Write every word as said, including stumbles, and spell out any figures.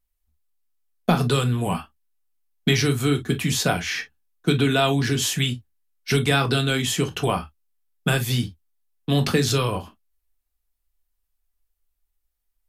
Pardonne-moi, mais je veux que tu saches que de là où je suis, je garde un œil sur toi, ma vie, mon trésor,